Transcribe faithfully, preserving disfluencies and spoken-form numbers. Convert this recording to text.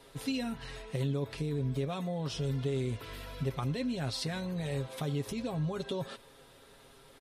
En lo que llevamos de, de pandemia se han eh, fallecido, han muerto